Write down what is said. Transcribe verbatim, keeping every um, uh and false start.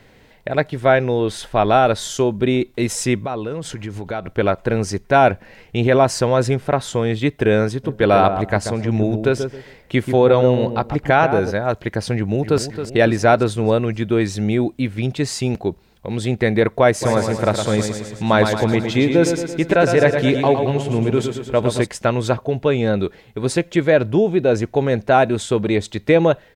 Ela que vai nos falar sobre esse balanço divulgado pela Transitar em relação às infrações de trânsito pela aplicação de multas que foram aplicadas, né, a aplicação de multas realizadas no ano de dois mil e vinte e cinco. Vamos entender quais são as infrações mais cometidas e trazer aqui alguns números para você que está nos acompanhando. E você que tiver dúvidas e comentários sobre este tema,